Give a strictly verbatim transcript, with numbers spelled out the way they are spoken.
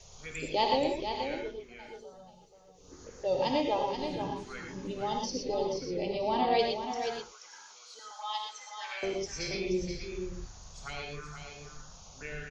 Together, together. So underground, underground. You want to go to, and you want to write, you want to write. You want to go to.